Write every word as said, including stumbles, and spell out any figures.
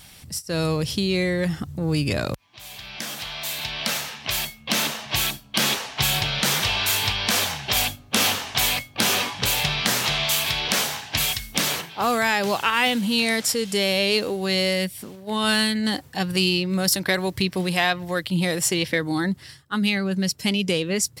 So here we go. All right. Well, I am here today with one of the most incredible people we have working here at the City of Fairborn. I'm here with Miss Penny Davis.